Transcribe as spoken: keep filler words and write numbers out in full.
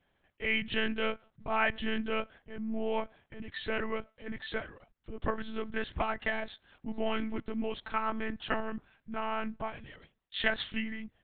agender, bigender, and more, and et cetera, and et cetera. For the purposes of this podcast, we're going with the most common term, non-binary. Chest feeding